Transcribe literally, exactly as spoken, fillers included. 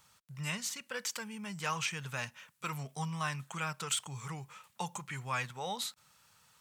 Dnes si predstavíme ďalšie dve. Prvú online kurátorskú hru Occupy White Walls